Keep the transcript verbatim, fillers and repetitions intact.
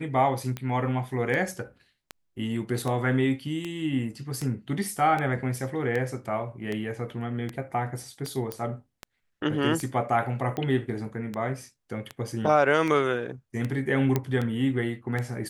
canibal, assim, que mora numa floresta. E o pessoal vai meio que, tipo assim, turistar, né? Vai conhecer a floresta e tal. E aí essa turma meio que ataca essas pessoas, sabe? Só que eles, Uhum. tipo, atacam pra comer, porque eles são canibais. Então, tipo assim, Caramba, velho. sempre é um grupo de amigos, aí começa,